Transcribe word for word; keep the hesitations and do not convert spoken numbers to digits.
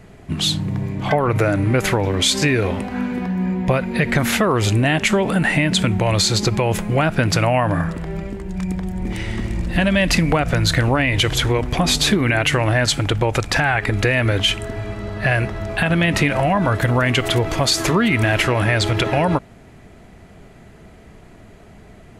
harder than mithril or steel, but it confers natural enhancement bonuses to both weapons and armor. Adamantine weapons can range up to a plus two natural enhancement to both attack and damage, and adamantine armor can range up to a plus three natural enhancement to armor